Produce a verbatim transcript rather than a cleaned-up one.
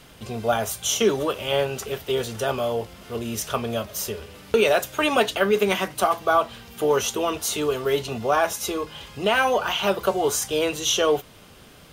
Beating Blast two, and if there's a demo release coming up soon. So yeah, that's pretty much everything I had to talk about for Storm two and Raging Blast two. Now I have a couple of scans to show.